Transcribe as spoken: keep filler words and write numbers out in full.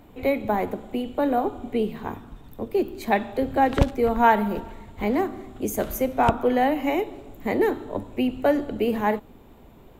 by the people of Bihar. Okay, Chhath का जो त्योहार है है ना, ये सबसे पॉपुलर है है ना, और पीपल बिहार